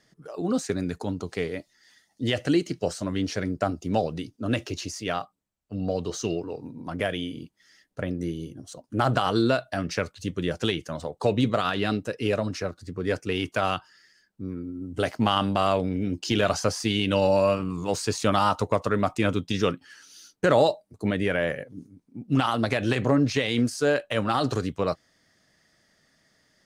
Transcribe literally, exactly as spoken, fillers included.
uno si rende conto che gli atleti possono vincere in tanti modi, non è che ci sia un modo solo, magari prendi, non so, Nadal è un certo tipo di atleta, non so, Kobe Bryant era un certo tipo di atleta, mh, Black Mamba, un killer assassino, ossessionato, quattro di mattina tutti i giorni. Però, come dire, una, magari LeBron James è un altro tipo di